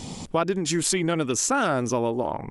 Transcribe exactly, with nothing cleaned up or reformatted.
Why didn't you see none of the signs all along?